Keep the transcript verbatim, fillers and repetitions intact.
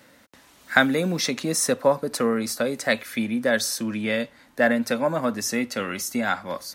حمله موشکی سپاه به تروریست‌های تکفیری در سوریه در انتقام حادثه تروریستی اهواز